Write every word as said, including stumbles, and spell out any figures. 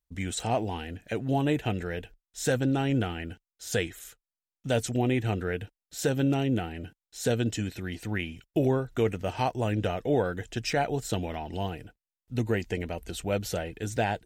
abuse hotline at one eight hundred, seven nine nine, SAFE. That's one eight hundred, seven nine nine, seven two three three, or go to the hotline dot org to chat with someone online. The great thing about this website is that